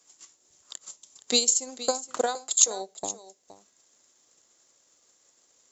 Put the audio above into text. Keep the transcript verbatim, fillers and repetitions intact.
песенка про пчелку